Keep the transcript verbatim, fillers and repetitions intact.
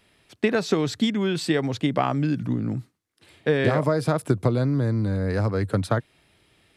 det, der så skidt ud, ser måske bare middelt ud nu. Jeg har faktisk haft et par lande, men jeg har været i kontakt